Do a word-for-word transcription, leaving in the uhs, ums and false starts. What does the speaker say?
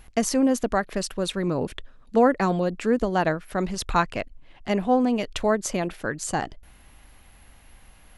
As soon as the breakfast was removed, Lord Elmwood drew the letter from his pocket, and holding it towards Sandford, said,